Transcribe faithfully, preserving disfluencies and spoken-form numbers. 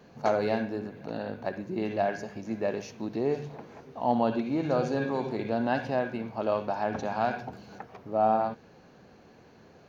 فرایند پدیده لرزه‌خیزی درش بوده آمادگی لازم رو پیدا نکردیم، حالا به هر جهت، و